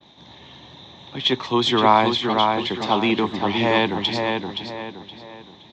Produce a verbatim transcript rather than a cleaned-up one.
I want you to close your eyes, close your eyes, or tallit over your head, or head, or head, or head.